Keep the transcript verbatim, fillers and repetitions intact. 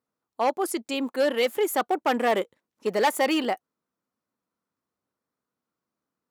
Opposite டீமுக்கு referee support பண்றாரு. இதெல்லாம் சரியில்ல.